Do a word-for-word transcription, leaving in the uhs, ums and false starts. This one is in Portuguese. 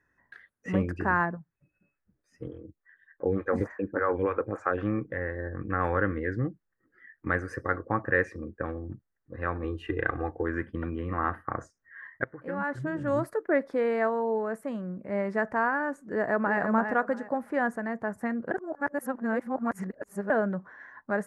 Muito Entendi. caro. Sim. Ou então você tem que pagar o valor da passagem é, na hora mesmo, mas você paga com acréscimo. Então, realmente é uma coisa que ninguém lá faz. É porque Eu não acho tem. justo porque é o, assim, é, já tá, é uma, é uma troca de confiança, né? Tá sendo, eu não vou fazer essa reunião e vou mais- Agora,